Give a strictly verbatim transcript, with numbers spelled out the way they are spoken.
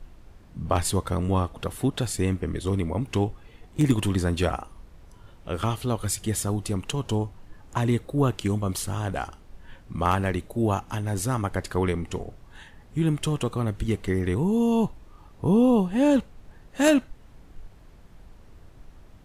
Basi wakaamua kutafuta sehemu pembezoni mwa mto ili kutuliza njaa. Ghafla wakasikia sauti ya mtoto aliyekuwa akiomba msaada, maana alikuwa anazama katika ule mto. Yule mtoto akawa anapiga kelele, "Oh! Oh, help! Help!"